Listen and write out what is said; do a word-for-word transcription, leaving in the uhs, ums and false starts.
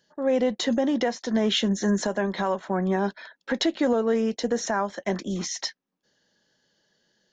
Operated to many destinations in Southern California, particularly to the south and east.